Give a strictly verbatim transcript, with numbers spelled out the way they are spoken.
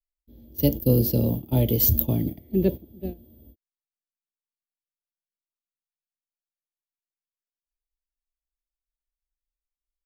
Seth Gozo, Artist Corner. And the, the